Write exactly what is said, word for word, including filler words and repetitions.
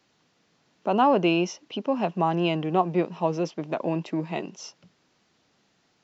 but nowadays people have money and do not build houses with their own two hands